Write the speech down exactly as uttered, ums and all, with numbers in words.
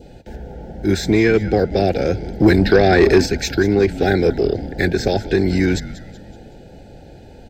Usnea barbata, when dry, is extremely flammable and is often used